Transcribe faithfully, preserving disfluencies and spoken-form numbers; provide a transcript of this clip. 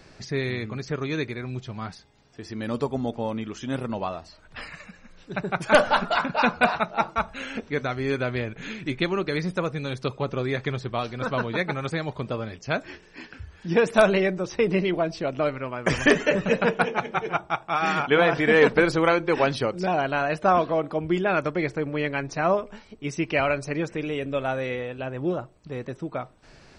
ese, con ese rollo de querer mucho más. Sí, sí, me noto como con ilusiones renovadas. Yo también, yo también. Y qué bueno que habéis estado haciendo en estos cuatro días que no sepa, que no sepamos ya, que no nos habíamos contado en el chat. Yo estaba leyendo Seinen y One Shot, no es broma, es broma. Le iba a decir, eh, Pedro, seguramente One Shot. Nada, nada, he estado con, con Vinland a tope, que estoy muy enganchado, y sí que ahora en serio estoy leyendo la de la de Buda, de Tezuka.